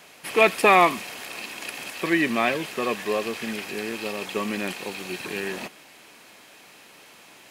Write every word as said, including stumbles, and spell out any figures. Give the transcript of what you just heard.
We've got um, three males that are brothers in this area that are dominant over this area.